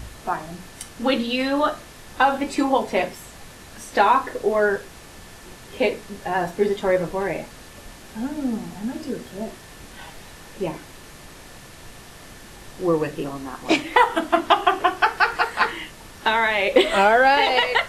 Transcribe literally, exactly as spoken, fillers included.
Fine. Would you, of the two hole tips, stock or kit uh, Spruzzatori Vapore? Oh, I might do a kit. Yeah. We're with you on that one. All right. All right.